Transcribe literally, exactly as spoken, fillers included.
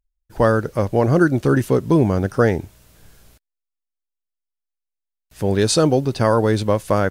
required a one hundred thirty foot boom on the crane. Fully assembled, the tower weighs about five